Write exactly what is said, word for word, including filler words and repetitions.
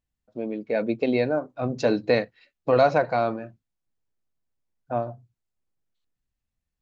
में मिलके, अभी के लिए ना हम चलते हैं, थोड़ा सा काम है। हाँ